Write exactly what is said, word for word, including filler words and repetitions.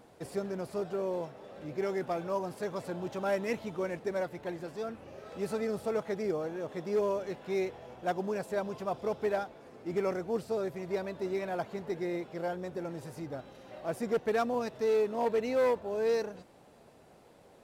La decisión de nosotros, y creo que para el nuevo Consejo, ser mucho más enérgico en el tema de la fiscalización, y eso tiene un solo objetivo. El objetivo es que la comuna sea mucho más próspera y que los recursos definitivamente lleguen a la gente que, que realmente lo necesita. Así que esperamos este nuevo periodo poder